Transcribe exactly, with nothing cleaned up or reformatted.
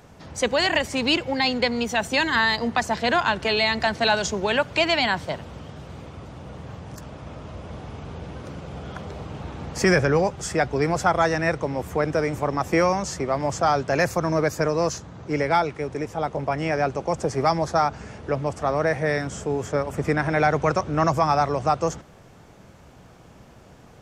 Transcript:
¿Se puede recibir una indemnización a un pasajero al que le han cancelado su vuelo? ¿Qué deben hacer? Sí, desde luego, si acudimos a Ryanair como fuente de información, si vamos al teléfono nueve cero dos ilegal que utiliza la compañía de alto coste, si vamos a los mostradores en sus oficinas en el aeropuerto, no nos van a dar los datos